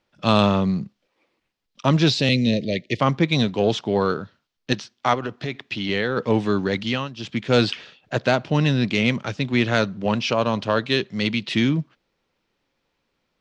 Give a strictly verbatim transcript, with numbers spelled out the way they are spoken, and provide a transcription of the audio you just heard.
Um, I'm just saying that, like, if I'm picking a goal scorer, it's I would have picked Pierre over Reguilón just because at that point in the game, I think we had had one shot on target, maybe two.